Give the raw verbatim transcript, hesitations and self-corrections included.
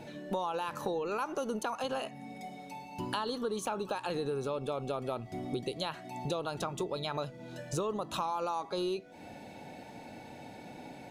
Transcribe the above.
Bỏ lạc khổ lắm, tôi đứng trong ấy lại. Alice vừa đi sau đi cả. John, John, John, John, bình tĩnh nha. John đang trong trụ anh em ơi. John mà thò lò cái